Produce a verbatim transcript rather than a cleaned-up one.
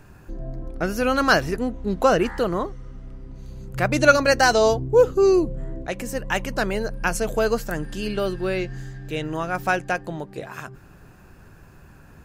Antes era una madre con un cuadrito, ¿no? Capítulo completado. ¡Woohoo! Hay que ser, hay que también hacer juegos tranquilos, güey. Que no haga falta como que... Ah,